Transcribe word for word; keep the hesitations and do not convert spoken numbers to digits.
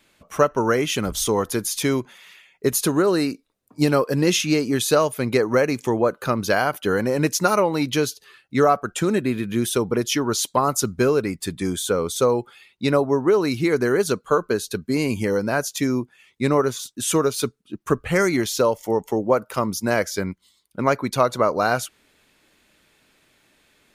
preparation of sorts. It's to, it's to really, you know, initiate yourself and get ready for what comes after. And, and it's not only just your opportunity to do so, but it's your responsibility to do so. So, you know, we're really here. There is a purpose to being here, and that's to, you know, to sort of su- prepare yourself for, for what comes next. And, and like we talked about last